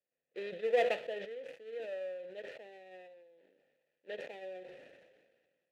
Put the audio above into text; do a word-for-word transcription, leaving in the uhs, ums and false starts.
Et deux à partager, c'est euh, mettre, en, mettre en,